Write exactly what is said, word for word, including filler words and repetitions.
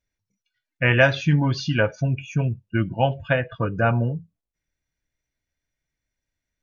Elle assume aussi la fonction de grand prêtre d'Amon.